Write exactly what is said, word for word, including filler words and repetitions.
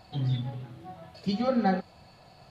Kijon na